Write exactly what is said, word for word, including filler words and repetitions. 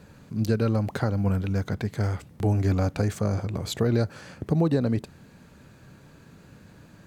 Mjadala mkali ambao unaendelea katika bunge la taifa la Australia pamoja na mit